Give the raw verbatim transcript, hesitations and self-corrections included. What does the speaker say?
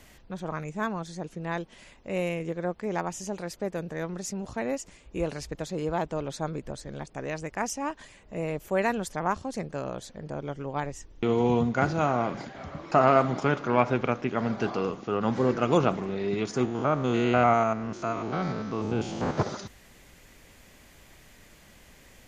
nos organizamos. O sea, al final eh, yo creo que la base es el respeto entre hombres y mujeres, y el respeto se lleva a todos los ámbitos, en las tareas de casa, eh, fuera, en los trabajos y en todos, en todos los lugares. Yo en casa está la mujer que lo hace prácticamente todo, pero no por otra cosa, porque yo estoy currando y ella no está currando, entonces...